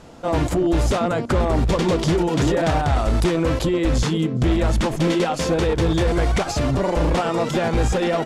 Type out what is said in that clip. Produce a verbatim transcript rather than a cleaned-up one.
Full sana kam për më t'ludhja Ti nuk je gjibi as po fmija se revin le me kashi brrr Ranat lene se jau